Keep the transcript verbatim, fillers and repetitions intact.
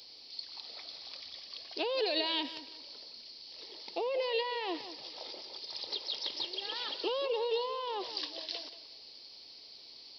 Oh là là! Oh là là! Oh là là!